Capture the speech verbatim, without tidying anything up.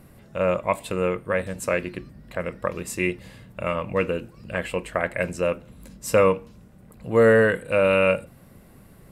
uh, off to the right hand side, you could kind of probably see um, where the actual track ends up. So we're uh,